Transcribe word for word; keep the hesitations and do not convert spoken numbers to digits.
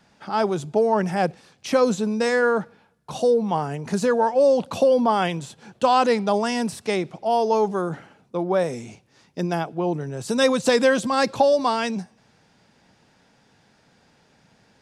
I was born had chosen their coal mine because there were old coal mines dotting the landscape all over the way in that wilderness. And they would say, there's my coal mine.